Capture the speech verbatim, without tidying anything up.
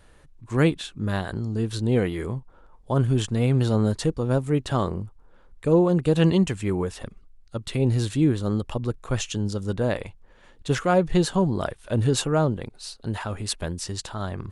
Great man lives near you, one whose name is on the tip of every tongue. Go and get an interview with him. Obtain his views on the public questions of the day. Describe his home life and his surroundings, and how he spends his time.